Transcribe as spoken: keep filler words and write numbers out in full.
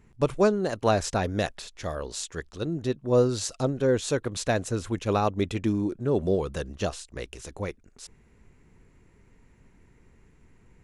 But when at last I met Charles Strickland, it was under circumstances which allowed me to do no more than just make his acquaintance.